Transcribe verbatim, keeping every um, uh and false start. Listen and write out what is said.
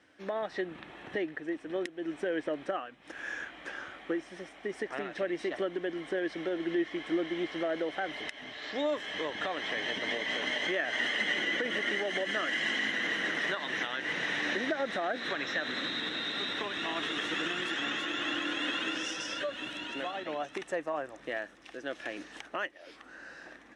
Martian thing because it's a London Midland service on time. But it's the sixteen twenty-six London Midland service from Birmingham New Street to London Euston via Northampton. Woof! Well, Coventry in the water. Yeah. three fifty-one nineteen. It's not on time. Is it not on time? twenty-seven. Call it Martian for the music. No vinyl, paint. I did say vinyl. Yeah, there's no paint. I know.